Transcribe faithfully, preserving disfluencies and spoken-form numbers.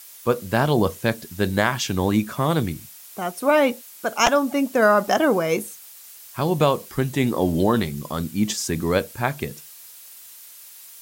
But that'll affect the national economy. That's right, but I don't think there are better ways. How about printing a warning on each cigarette packet?